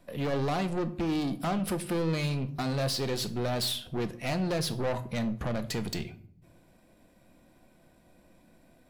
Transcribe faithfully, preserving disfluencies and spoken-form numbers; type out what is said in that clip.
your life would be unfulfilling unless it is blessed with endless work and productivity.